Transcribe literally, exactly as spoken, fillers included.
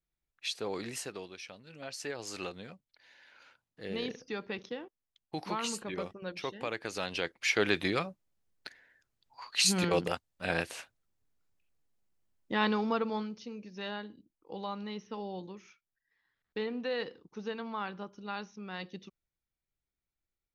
İşte o lisede o da şu anda üniversiteye hazırlanıyor. Ne Ee, istiyor peki? Hukuk Var mı istiyor. kafasında bir Çok şey? para kazanacakmış. Şöyle diyor. Hukuk istiyor o Hmm. da. Evet. Yani umarım onun için güzel olan neyse o olur. Benim de kuzenim vardı, hatırlarsın belki.